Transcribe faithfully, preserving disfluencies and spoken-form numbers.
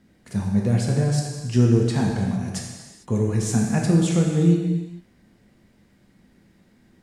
دهم درصد است جلوتر بماند. گروه صنعت استرالیایی